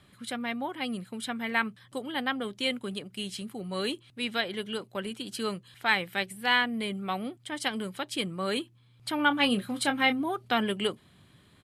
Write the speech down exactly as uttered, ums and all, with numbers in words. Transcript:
không trăm hai mươi mốt đến hai nghìn không trăm hai mươi lăm cũng là năm đầu tiên của nhiệm kỳ chính phủ mới. Vì vậy, lực lượng quản lý thị trường phải vạch ra nền móng cho chặng đường phát triển mới. Trong năm hai nghìn không trăm hai mươi mốt, toàn lực lượng